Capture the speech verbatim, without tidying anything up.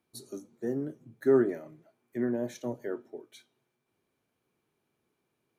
of Ben Gurion International Airport.